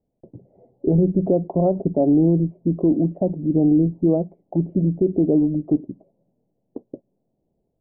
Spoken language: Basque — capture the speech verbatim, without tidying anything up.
Errepikakorrak eta neoliziko hutsak diren lezioak gutxi dute pedagogikotik.